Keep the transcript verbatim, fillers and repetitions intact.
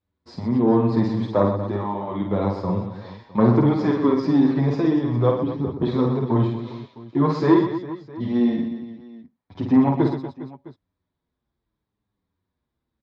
Sim, ou eu não sei se o Estado deu liberação. Mas eu também não sei, foi esse, fiquei nessa aí, não dá pra pesquisar depois. Eu sei que, que tem uma pessoa.